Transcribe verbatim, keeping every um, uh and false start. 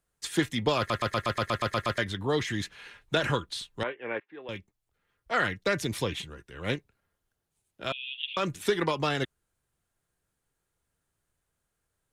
fifty bucks, bags of groceries, that hurts, right? And I feel like, all right, that's inflation right there, right? Uh, I'm thinking about buying a